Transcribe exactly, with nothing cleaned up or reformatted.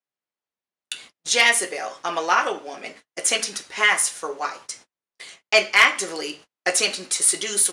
Jezebel, a mulatto woman attempting to pass for white and actively attempting to seduce